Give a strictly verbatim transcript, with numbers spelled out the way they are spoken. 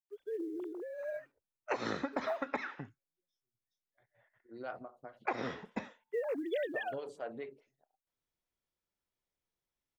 لا ما فيهاش. بص هديك